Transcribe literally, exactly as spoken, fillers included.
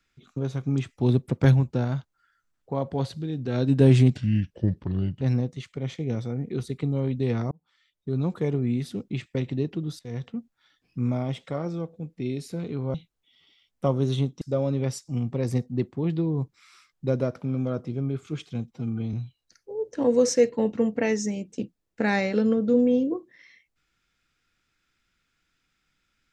conversar com minha esposa para perguntar qual a possibilidade da gente comprar a internet e esperar chegar, sabe? Eu sei que não é o ideal, eu não quero isso, espero que dê tudo certo, mas caso aconteça, eu acho que talvez a gente dá um, anivers... um presente depois do... da data comemorativa é meio frustrante também, né? Então você compra um presente para ela no domingo